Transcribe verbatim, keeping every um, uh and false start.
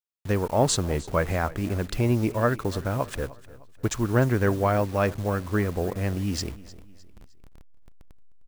They were also made quite happy in obtaining the articles of outfit, which would render their wild life more agreeable and easy.